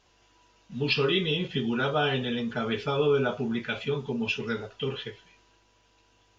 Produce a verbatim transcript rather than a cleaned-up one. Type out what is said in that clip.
Mussolini figuraba en el encabezado de la publicación como su redactor jefe.